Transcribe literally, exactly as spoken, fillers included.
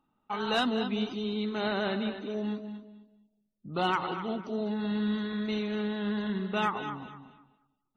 أعلم بإيمانكم بعضكم من بعض